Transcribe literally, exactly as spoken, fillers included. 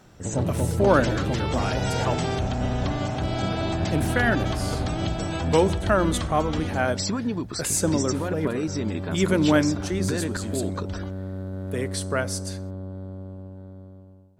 a foreigner nearby to help them. In fairness, both terms probably had a similar flavor. Even when Jesus was using them, they expressed